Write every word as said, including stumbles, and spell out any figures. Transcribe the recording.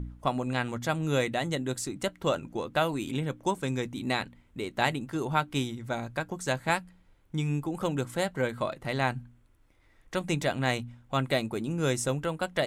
khoảng một nghìn một trăm người đã nhận được sự chấp thuận của Cao ủy Liên Hợp Quốc về người tị nạn để tái định cư ở Hoa Kỳ và các quốc gia khác, nhưng cũng không được phép rời khỏi Thái Lan. Trong tình trạng này, hoàn cảnh của những người sống trong các trại